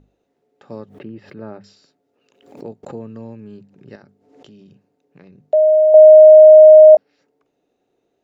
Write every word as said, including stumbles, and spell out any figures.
tortillas, okonomiyaki, and